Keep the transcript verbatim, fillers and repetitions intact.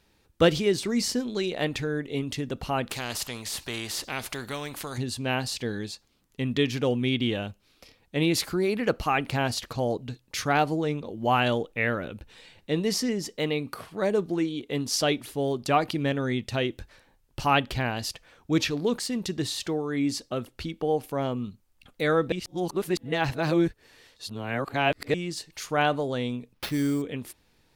But he has recently entered into the podcasting space after going for his master's in digital media, and he has created a podcast called Traveling While Arab. And this is an incredibly insightful documentary-type podcast which looks into the stories of people from Arab traveling to and